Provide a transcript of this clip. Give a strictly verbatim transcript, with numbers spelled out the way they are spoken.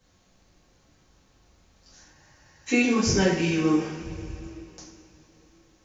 фильмы с набиевым